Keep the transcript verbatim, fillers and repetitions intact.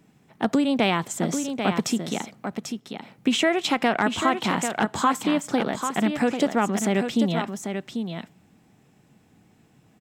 A bleeding diathesis, a bleeding diathesis or petechia. or petechia. Be sure to check out our sure podcast, out our, our paucity of platelets, and approach to thrombocytopenia.